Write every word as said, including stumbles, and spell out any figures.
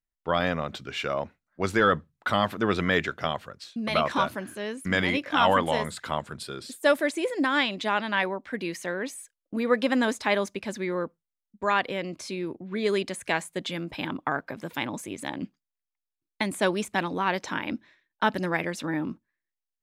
Brian onto the show. Was there a conference? There was a major conference. Many conferences. Many, many hour-long conferences. So for season nine, John and I were producers. We were given those titles because we were brought in to really discuss the Jim Pam arc of the final season. And so we spent a lot of time up in the writer's room